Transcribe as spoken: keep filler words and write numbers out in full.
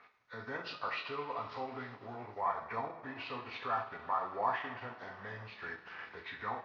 Events are still unfolding worldwide. Don't be so distracted by Washington and Main Street that you don't